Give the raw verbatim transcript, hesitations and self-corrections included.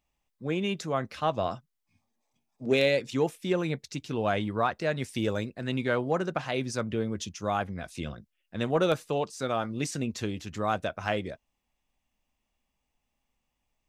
we need to uncover where, if you're feeling a particular way, you write down your feeling and then you go, what are the behaviors I'm doing which are driving that feeling? And then what are the thoughts that I'm listening to to drive that behavior?